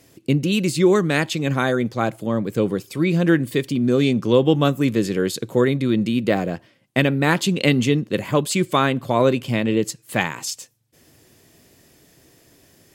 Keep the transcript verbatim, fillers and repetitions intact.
Indeed is your matching and hiring platform with over three hundred fifty million global monthly visitors, according to Indeed data, and a matching engine that helps you find quality candidates fast.